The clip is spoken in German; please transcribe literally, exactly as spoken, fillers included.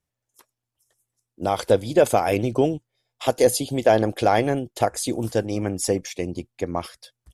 Nach der Wiedervereinigung hat er sich mit einem kleinen Taxiunternehmen selbstständig gemacht.